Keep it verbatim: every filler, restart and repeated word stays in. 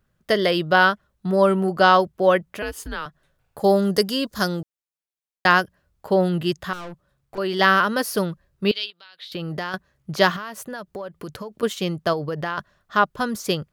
ꯇ ꯂꯩꯕ ꯃꯣꯔꯃꯨꯒꯥꯎ ꯄꯣꯔꯠ ꯇ꯭ꯔꯁꯠꯅ ꯈꯣꯡꯗꯒꯤ ꯐꯪꯕ ꯃꯆꯥꯛ, ꯈꯣꯡꯒꯤ ꯊꯥꯎ, ꯀꯣꯏꯂꯥ ꯑꯃꯁꯨꯡ ꯃꯤꯔꯩꯕꯥꯛꯁꯤꯡꯗ ꯖꯍꯥꯖꯅ ꯄꯣꯠ ꯄꯨꯊꯣꯛ ꯄꯨꯁꯤꯟ ꯇꯧꯕꯗ ꯍꯥꯞꯐꯝꯁꯤꯡ